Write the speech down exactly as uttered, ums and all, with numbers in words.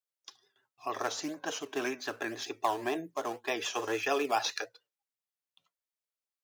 El recinte s'utilitza principalment per a hoquei sobre gel i bàsquet.